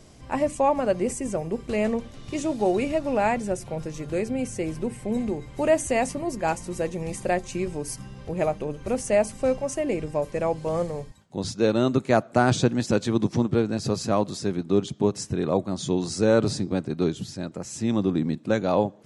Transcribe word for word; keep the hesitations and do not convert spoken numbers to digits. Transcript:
A reforma da decisão do Pleno, que julgou irregulares as contas de dois mil e seis do fundo por excesso nos gastos administrativos. O relator do processo foi o conselheiro Walter Albano. Considerando que a taxa administrativa do Fundo de Previdência Social dos servidores de Porto Estrela alcançou zero vírgula cinquenta e dois por cento acima do limite legal,